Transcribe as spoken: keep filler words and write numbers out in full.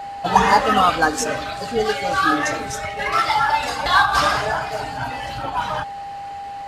Lahat ng mga vlogs ko, it's really Philippine Chinese.